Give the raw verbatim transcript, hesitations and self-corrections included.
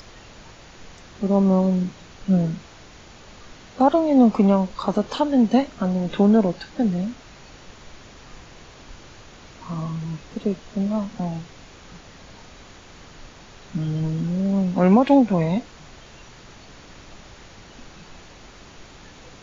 그러면 응. 따릉이는 그냥 가서 타면 돼? 아니면 돈을 어떻게 내? 아, 그래 있구나. 어. 음, 얼마 정도 해?